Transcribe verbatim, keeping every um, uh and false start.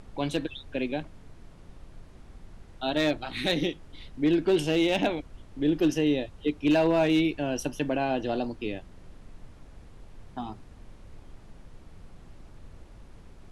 कौन से पे करेगा? अरे भाई बिल्कुल सही है, बिल्कुल सही है। ये किला हुआ ही अ, सबसे बड़ा ज्वालामुखी है। हाँ।